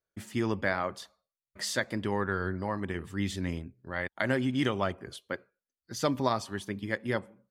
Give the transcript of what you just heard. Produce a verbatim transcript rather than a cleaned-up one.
you feel about second order normative reasoning, right? I know you, you don't like this, but some philosophers think you have, you have